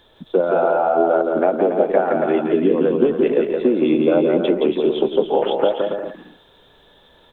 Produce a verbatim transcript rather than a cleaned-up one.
la terza Camera individuò le due terzi, la legge questa è sottoposta